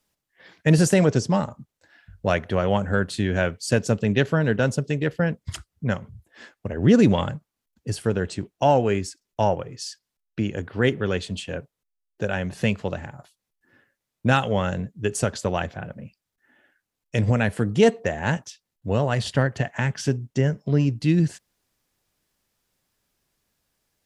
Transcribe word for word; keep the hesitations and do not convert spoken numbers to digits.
And it's the same with his mom. Like, do I want her to have said something different or done something different? No. What I really want is for there to always, always be a great relationship that I am thankful to have, not one that sucks the life out of me. And when I forget that, well, I start to accidentally do things